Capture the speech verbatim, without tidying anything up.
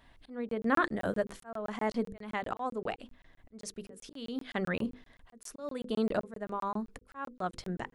Henry did not know that the fellow ahead had been ahead all the way, and just because he, Henry, had slowly gained over them all, the crowd loved him best.